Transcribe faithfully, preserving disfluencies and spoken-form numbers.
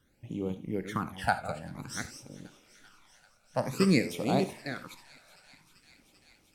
You're you're trying to cut that. But the thing is, right?